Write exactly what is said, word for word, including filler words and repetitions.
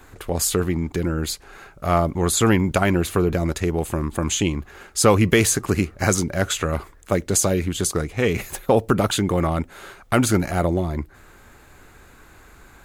while serving dinners um, or serving diners further down the table from from Sheen. So he basically, as an extra, like decided he was just like, hey, the whole production going on, I'm just going to add a line.